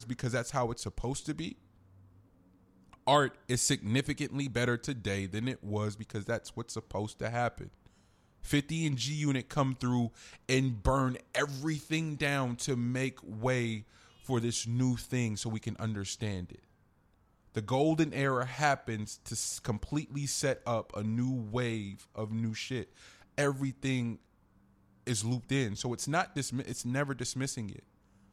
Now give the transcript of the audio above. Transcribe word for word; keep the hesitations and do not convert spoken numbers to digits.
because that's how it's supposed to be. Art is significantly better today than it was because that's what's supposed to happen. fifty and G-Unit come through and burn everything down to make way for this new thing so we can understand it. The golden era happens to completely set up a new wave of new shit. Everything is looped in. So it's not dismi- it's never dismissing it.